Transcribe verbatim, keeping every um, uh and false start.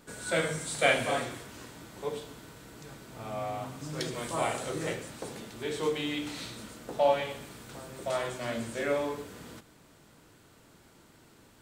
seven, stand by. Oops. Uh, eight point five. Okay. This will be zero point five nine zero.